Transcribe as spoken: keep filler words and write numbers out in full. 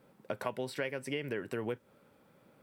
a couple strikeouts a game. Their their whip